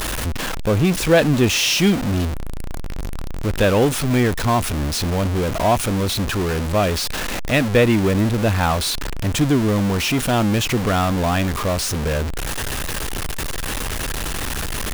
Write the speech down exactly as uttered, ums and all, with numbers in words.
Well, he threatened to shoot me. With that old familiar confidence in one who had often listened to her advice, Aunt Betty went into the house and to the room where she found Mister Brown lying across the bed.